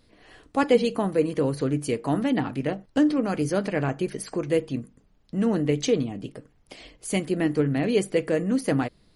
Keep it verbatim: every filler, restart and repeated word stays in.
Poate fi convenită o soluție convenabilă într-un orizont relativ scurt de timp, nu în decenii adică. Sentimentul meu este că nu se mai